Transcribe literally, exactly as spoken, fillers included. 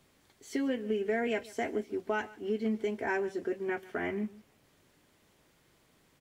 Sue would be very upset with you. What? You didn't think I was a good enough friend?